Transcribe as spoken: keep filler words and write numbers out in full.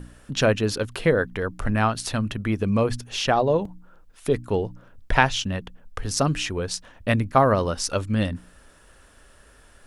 Judges of character pronounced him to be the most shallow, fickle, passionate, presumptuous, and garrulous of men.